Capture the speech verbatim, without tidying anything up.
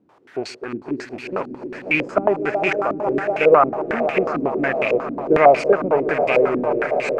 Inside the fish button, there are two pieces of metal. There are separated by